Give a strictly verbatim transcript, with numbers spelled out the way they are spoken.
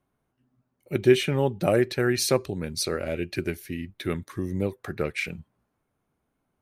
Additional dietary supplements are added to the feed to improve milk production.